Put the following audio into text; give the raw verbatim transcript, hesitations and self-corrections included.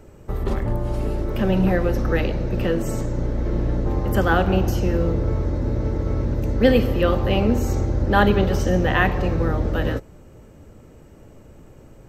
Coming here was great because it's allowed me to really feel things, not even just in the acting world, but